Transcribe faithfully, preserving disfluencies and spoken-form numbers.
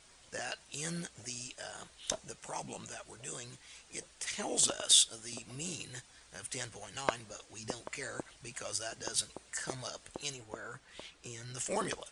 that in the uh, the problem that we're doing, it tells us the mean of ten point nine, but we don't care because that doesn't come up anywhere in the formula.